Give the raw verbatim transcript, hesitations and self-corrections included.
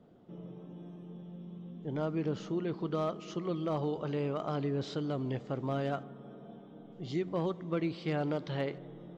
जनाब रसूल खुदा सल्लल्लाहु अलैहि वसल्लम ने फरमाया, ये बहुत बड़ी ख़यानत है